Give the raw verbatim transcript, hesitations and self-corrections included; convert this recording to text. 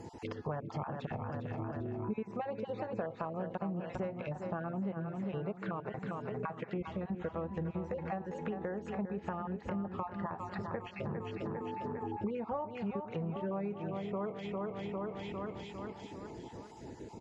Web Project. These meditations are followed by music as found in Creative Commons. Attribution for both the music and the speakers can be found in the podcast description. We hope you enjoy these short, short, short, short, short, short, short.